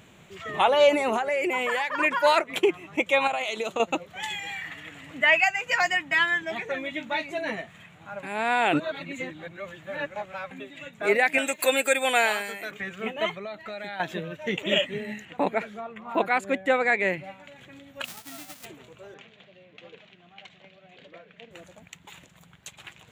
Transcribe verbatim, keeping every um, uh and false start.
ভালোই নেই ভালোই নেই এক মিনিট পর ক্যামেরা এলো জায়গা দেখছি আমাদের ড্যামের লোকেশন মিউজিক বাজছে না হ্যাঁ এরা কিন্তু কমি করব না ফেসবুকটা ব্লক করা আছে ফোকাস করতে হবে আগে